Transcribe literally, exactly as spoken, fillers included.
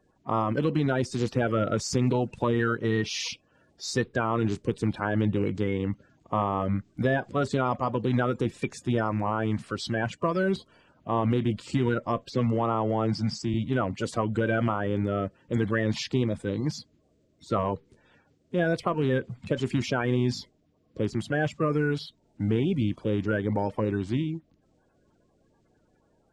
Um, it'll be nice to just have a, a single player-ish sit down and just put some time into a game. Um, that plus, you know, I'll probably, now that they fixed the online for Smash Brothers, uh, maybe queue it up some one-on-ones and see, you know, just how good am I in the in the grand scheme of things. So, yeah, that's probably it. Catch a few shinies, play some Smash Brothers, maybe play Dragon Ball FighterZ.